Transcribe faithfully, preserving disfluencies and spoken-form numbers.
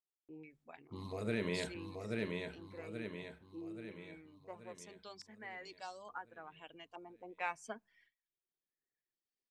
Y bueno, Madre mía, sí, madre sí, mía, madre increíble. mía, madre Y mía, mm, desde madre ese mía, entonces me madre he mía, dedicado a madre mía, trabajar madre netamente en mía. casa